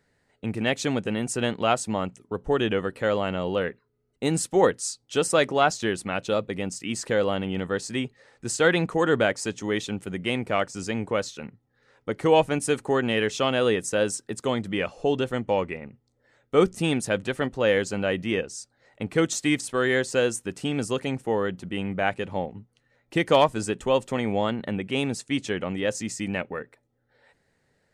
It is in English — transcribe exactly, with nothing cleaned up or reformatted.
in connection with an incident last month reported over Carolina Alert. In sports, just like last year's matchup against East Carolina University, the starting quarterback situation for the Gamecocks is in question. But co-offensive coordinator Sean Elliott says it's going to be a whole different ballgame. Both teams have different players and ideas, and Coach Steve Spurrier says the team is looking forward to being back at home. Kickoff is at twelve twenty-one, and the game is featured on the S E C Network.